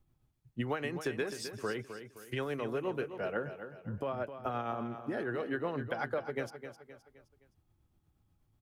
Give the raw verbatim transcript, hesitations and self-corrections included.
You went into this break feeling a little bit better, but um, yeah, you're going you're going back up against against against against.